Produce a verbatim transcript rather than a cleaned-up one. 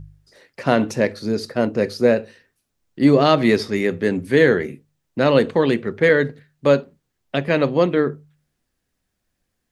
context this, context that. You obviously have been very, not only poorly prepared, but I kind of wonder,